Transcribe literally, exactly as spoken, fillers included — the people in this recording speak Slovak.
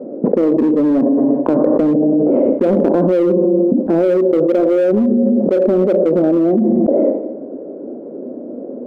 Soudruženia. Tak som. Ja sa ahoj, ahoj, pozdravujem. Ďakujem za pozvanie.